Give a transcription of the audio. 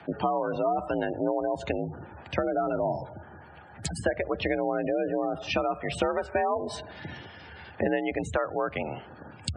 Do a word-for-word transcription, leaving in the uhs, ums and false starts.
The power is off and then no one else can turn it on at all. Second, what you're going to want to do is you want to shut off your service valves, and then you can start working.